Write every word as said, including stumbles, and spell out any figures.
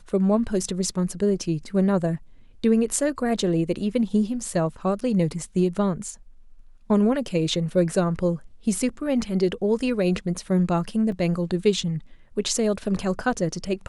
from one post of responsibility to another, doing it so gradually that even he himself hardly noticed the advance. On one occasion, for example, he superintended all the arrangements for embarking the Bengal Division, which sailed from Calcutta to take